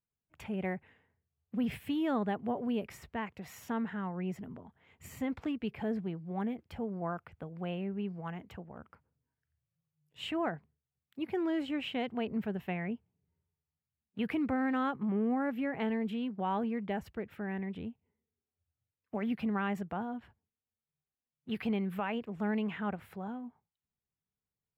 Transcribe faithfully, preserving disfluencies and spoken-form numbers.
dictator, we feel that what we expect is somehow reasonable, simply because we want it to work the way we want it to work. Sure, you can lose your shit waiting for the ferry. You can burn up more of your energy while you're desperate for energy. Or you can rise above. You can invite learning how to flow.